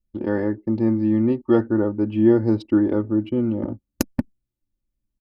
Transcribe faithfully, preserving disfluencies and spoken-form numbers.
area contains a unique record of the geohistory of Virginia.